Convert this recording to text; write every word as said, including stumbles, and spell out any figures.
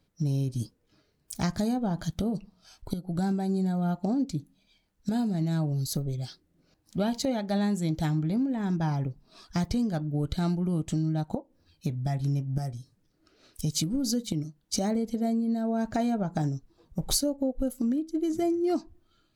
n'eri. Akayabo akato kwe kugamba nnyina waako nti maama naawe onsobera. Lwaki oyagala nze ntambule mulambaalo ate nga ggwe otambula otunulako ebbali n'ebbali? Ekibuuzo kino kyaleetera nnyina w'akayaba kano okusooka okwefumiitiriza ennyo